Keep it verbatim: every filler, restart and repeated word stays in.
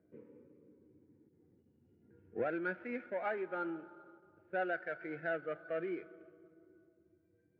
والمسيح أيضا سلك في هذا الطريق،